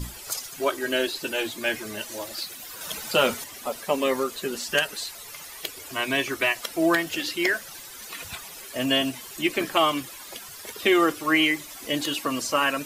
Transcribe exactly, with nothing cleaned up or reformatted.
what your nose-to-nose measurement was. So I've come over to the steps and I measure back four inches here, and then you can come two or three inches from the side. I'm